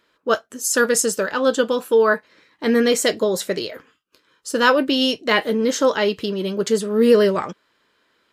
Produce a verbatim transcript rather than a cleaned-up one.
what the services they're eligible for, and then they set goals for the year. So that would be that initial I E P meeting, which is really long.